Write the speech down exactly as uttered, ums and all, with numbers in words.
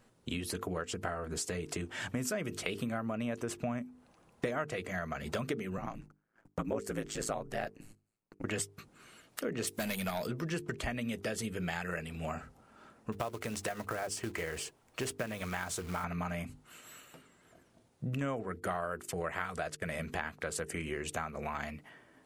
use the coercive power of the state to, I mean, it's not even taking our money at this point. They are taking our money, don't get me wrong, but most of it's just all debt. We're just, they're just spending it all. We're just pretending it doesn't even matter anymore. Republicans, Democrats, who cares? Just spending a massive amount of money. No regard for how that's going to impact us a few years down the line.